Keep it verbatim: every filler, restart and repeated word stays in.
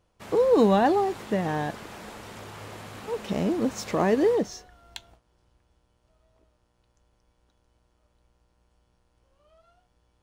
Ooh, I like that. Okay, let's try this.